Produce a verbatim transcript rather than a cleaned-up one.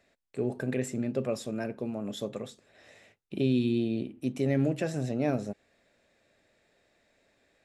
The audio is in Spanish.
que buscan crecimiento personal como nosotros. Y, y tiene muchas enseñanzas.